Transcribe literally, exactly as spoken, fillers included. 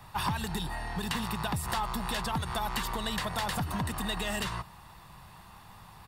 हाल दिल मेरे दिल की दास्तां, तू क्या जानता तुझको नहीं पता जख्म कितने गहरे।